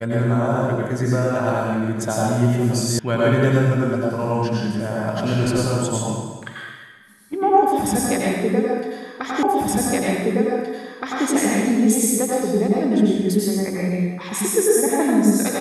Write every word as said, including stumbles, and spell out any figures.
كان المعارف كذبة على بتساعديه وعملي دايما بالاحترام مش الدفاع عشان الرسالة توصل. في موقف حصل لي قبل كده واحدة حصل لي قبل كده واحدة سألتني ليه الستات في بلادنا مش بيلبسوا زي الأجانب، حسيت الصراحة إن السؤال